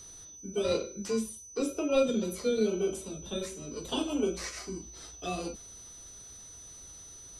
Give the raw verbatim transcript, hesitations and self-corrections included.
but just, it's the way the material looks in person. It kind of looks cheap. Uh,